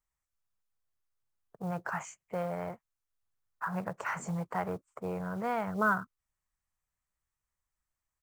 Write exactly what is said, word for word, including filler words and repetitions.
寝かして歯磨き始めたりっていうので、まあ